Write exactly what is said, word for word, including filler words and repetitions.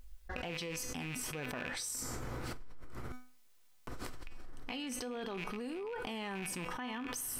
edges and slivers. I used a little glue and some clamps